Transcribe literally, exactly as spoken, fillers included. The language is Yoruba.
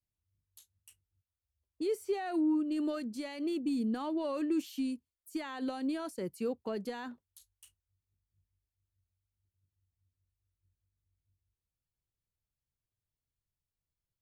Isi-Ewu ni mo jẹ níbi ìnáwó Oluchi tí a lọ ní ọ̀sẹ̀ tí ó kọjá.